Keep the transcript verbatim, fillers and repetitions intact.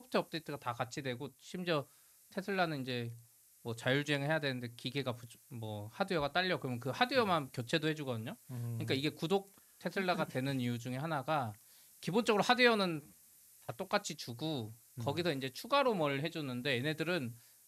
소프트 업데이트가 다 같이 되고 심지어 테슬라는 이제 뭐 자율주행 해야 되는데 기계가 부, 뭐 하드웨어가 딸려 그러면 그 하드웨어만 음. 교체도 해주거든요. 음. 그러니까 이게 구독 테슬라가 되는 이유 중에 하나가 기본적으로 하드웨어는 다 똑같이 주고 음. 거기서 이제 추가로 뭘 해주는데 얘네들은